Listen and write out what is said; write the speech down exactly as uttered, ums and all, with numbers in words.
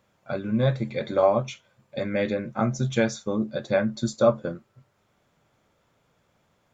a lunatic at large, and made an unsuccessful attempt to stop him.